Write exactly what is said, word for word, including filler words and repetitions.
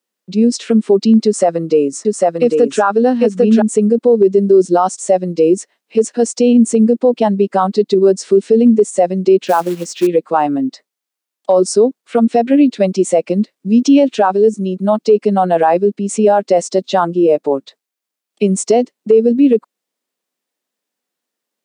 reduced from fourteen to seven days to seven if days. If the traveler has been in Singapore within those last seven days, his her stay in Singapore can be counted towards fulfilling this seven-day travel history requirement. Also, from February twenty-second, V T L travelers need not take an on-arrival P C R test at Changi Airport. Instead, they will be required